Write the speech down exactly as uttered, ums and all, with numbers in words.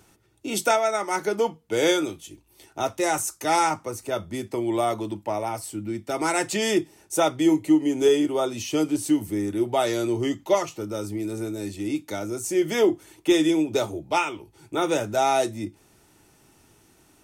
e estava na marca do pênalti. Até as carpas que habitam o lago do Palácio do Itamaraty sabiam que o mineiro Alexandre Silveira e o baiano Rui Costa das Minas Energia e Casa Civil queriam derrubá-lo. Na verdade,